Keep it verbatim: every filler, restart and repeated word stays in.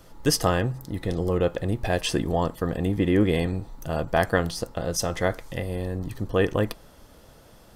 This time, you can load up any patch that you want from any video game uh, background uh, soundtrack, and you can play it like